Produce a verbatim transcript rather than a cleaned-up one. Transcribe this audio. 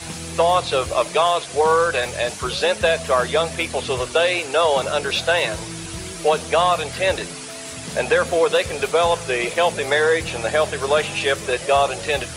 thoughts of, of God's Word and, and present that to our young people so that they know and understand what God intended. And therefore they can develop the healthy marriage and the healthy relationship that God intended